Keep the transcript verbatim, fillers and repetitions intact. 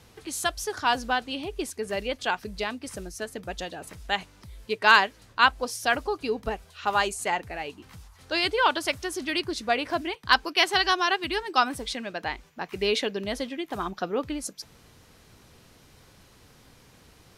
कि सबसे खास बात यह है कि इसके जरिए ट्रैफिक जाम की समस्या से बचा जा सकता है। ये कार आपको सड़कों के ऊपर हवाई सैर कराएगी। तो ये थी ऑटो सेक्टर से जुड़ी कुछ बड़ी खबरें। आपको कैसा लगा हमारा वीडियो हमें कमेंट सेक्शन में बताएं। बाकी देश और दुनिया से जुड़ी तमाम खबरों के लिए सब्सक्राइब